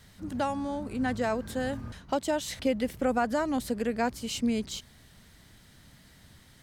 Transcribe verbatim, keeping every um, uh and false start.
W domu i na działce, chociaż kiedy wprowadzano segregację śmieci,